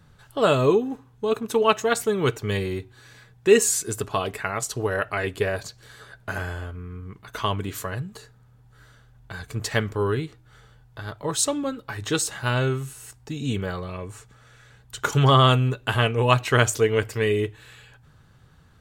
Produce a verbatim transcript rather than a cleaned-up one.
Hello, welcome to Watch Wrestling With Me. This is the podcast where I get um, a comedy friend, a contemporary, uh, or someone I just have the email of to come on and watch wrestling with me.